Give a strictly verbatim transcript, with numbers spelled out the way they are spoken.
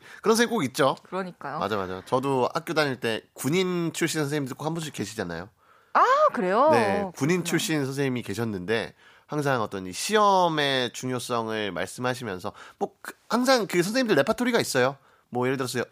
그런 선생님 꼭 있죠. 그러니까요. 맞아 맞아. 저도 학교 다닐 때 군인 출신 선생님들 꼭 한 분씩 계시잖아요. 아 그래요? 네, 군인 그렇구나. 출신 선생님이 계셨는데 항상 어떤 이 시험의 중요성을 말씀하시면서 뭐 그, 항상 그 선생님들 레파토리가 있어요. 뭐 예를 들어서